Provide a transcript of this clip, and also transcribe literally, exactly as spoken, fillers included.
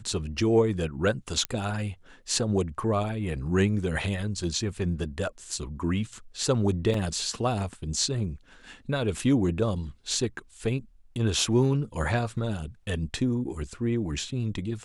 of joy that rent the sky. Some would cry and wring their hands as if in the depths of grief. Some would dance, laugh, and sing. Not a few were dumb, sick, faint, in a swoon, or half mad, and two or three were seen to give